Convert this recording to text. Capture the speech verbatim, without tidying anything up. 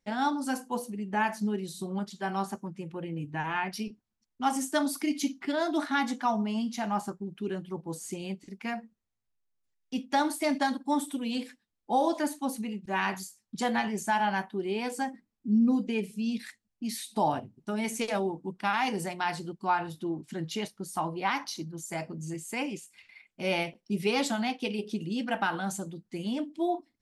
olhamos as possibilidades no horizonte da nossa contemporaneidade, nós estamos criticando radicalmente a nossa cultura antropocêntrica e estamos tentando construir outras possibilidades de analisar a natureza no devir histórico. Então, esse é o, o Kairos, a imagem do Kairos do Francesco Salviati, do século dezesseis, é, e vejam, né, que ele equilibra a balança do tempo